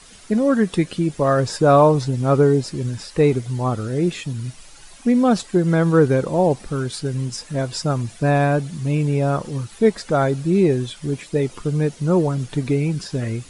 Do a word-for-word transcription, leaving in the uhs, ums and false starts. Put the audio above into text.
In order to keep ourselves and others in a state of moderation, we must remember that all persons have some fad, mania, or fixed ideas which they permit no one to gainsay.